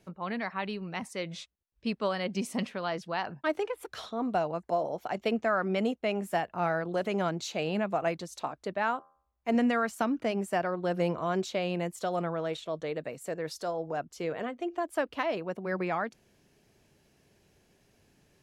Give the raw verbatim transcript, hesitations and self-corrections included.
component, or how do you message people in a decentralized web? I think it's a combo of both. I think there are many things that are living on chain of what I just talked about. And then there are some things that are living on chain and still in a relational database. So there's still Web two. And I think that's okay with where we are.